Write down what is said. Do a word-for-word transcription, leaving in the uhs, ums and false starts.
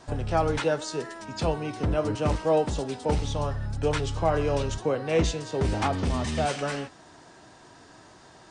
In the calorie deficit, he told me he could never jump rope, so we focus on building his cardio and his coordination so we can optimize fat burning.